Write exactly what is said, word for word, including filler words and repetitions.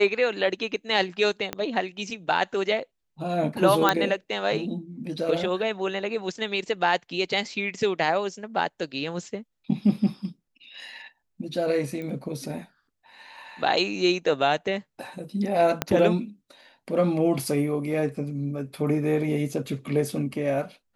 देख रहे हो लड़के कितने हल्के होते हैं भाई, हल्की सी बात हो जाए हाँ खुश लॉ हो मानने गए। लगते हैं भाई। खुश बेचारा। हो गए, बोलने लगे उसने मेरे से बात की है, चाहे सीट से उठाया हो उसने बात तो की है मुझसे। बेचारा इसी में खुश है। भाई यही तो बात है। यार पूरा चलो। पूरा मूड सही हो गया, तो थोड़ी देर यही सब चुटकुले सुन के यार।